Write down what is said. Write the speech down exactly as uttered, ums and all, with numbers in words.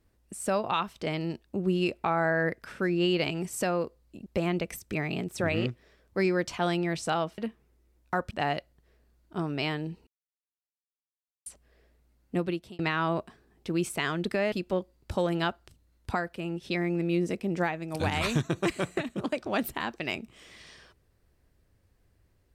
so often we are creating, so band experience, right? Mm-hmm. Where you were telling yourself that, oh man, nobody came out. Do we sound good? People pulling up, parking, hearing the music and driving away. Like, what's happening?